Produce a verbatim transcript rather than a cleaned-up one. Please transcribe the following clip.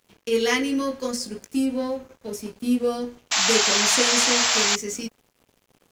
el ánimo constructivo, positivo, de consenso que necesita